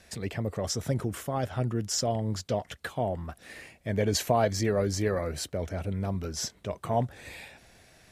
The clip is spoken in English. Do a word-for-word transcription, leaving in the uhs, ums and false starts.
recently come across a thing called five hundred songs dot com, and that is five hundred, spelt out in numbers, dot com.